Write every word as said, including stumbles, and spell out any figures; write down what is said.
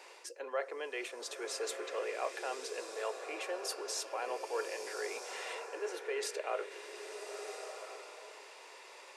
and recommendations to assist fertility outcomes in male patients with spinal cord injury. And this is based out of